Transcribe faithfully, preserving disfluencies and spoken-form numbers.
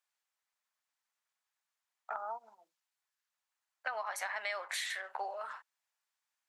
哦，但我好像还没有吃过。